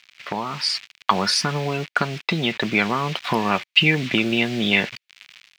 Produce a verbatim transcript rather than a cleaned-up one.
For us, our sun will continue to be around for a few billion years.